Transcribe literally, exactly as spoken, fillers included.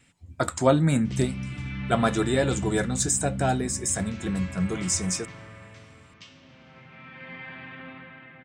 Actualmente, la mayoría de los gobiernos estatales están implementando licencias